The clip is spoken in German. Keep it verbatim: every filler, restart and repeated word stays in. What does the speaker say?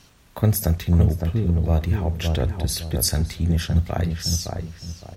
Konstantinopel war die Hauptstadt des Byzantinischen Reichs.